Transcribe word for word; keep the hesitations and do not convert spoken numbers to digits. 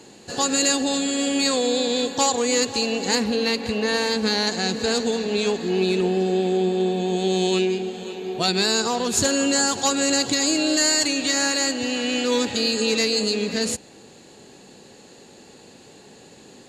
قبلهم من قرية أهلكناها أفهم يؤمنون وما أرسلنا قبلك إلا رجالا نوحي إليهم فاستمعوا